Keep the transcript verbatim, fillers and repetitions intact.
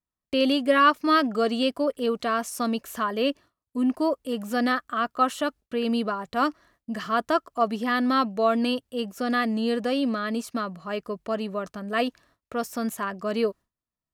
टेलिग्राफमा गरिएको एउटा समीक्षाले उनको एकजना आकर्षक प्रेमीबाट घातक अभियानमा बढ्ने एकजना निर्दयी मानिसमा भएको परिवर्तनलाई प्रशंसा गऱ्यो।